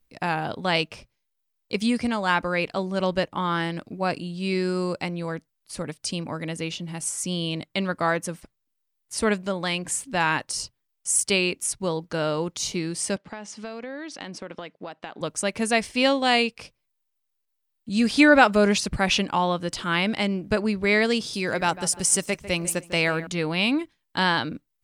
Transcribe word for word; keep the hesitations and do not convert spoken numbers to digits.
uh, like if you can elaborate a little bit on what you and your sort of team organization has seen in regards of sort of the lengths that states will go to suppress voters and sort of like what that looks like. Because I feel like you hear about voter suppression all of the time, and but we rarely hear, hear about, about the specific, specific things, things that they are doing. Um,